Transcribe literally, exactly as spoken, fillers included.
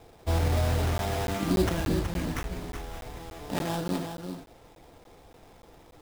Tarado.